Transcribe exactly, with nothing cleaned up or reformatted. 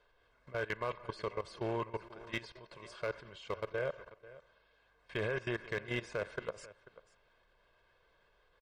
ماري مرقس الرسول والقديس بطرس خاتم الشهداء في هذه الكنيسة في الأسقف.